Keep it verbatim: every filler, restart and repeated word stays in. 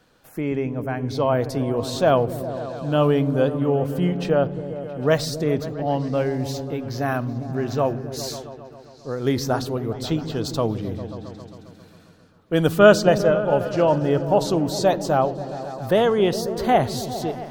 feeling of anxiety yourself, knowing that your future rested on those exam results, or at least that's what your teachers told you. In the first letter of John, the Apostle sets out various tests